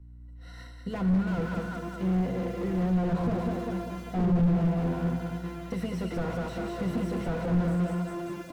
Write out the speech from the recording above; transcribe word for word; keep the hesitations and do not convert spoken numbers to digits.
lämnar i en relation. Det finns såklart, det finns såklart en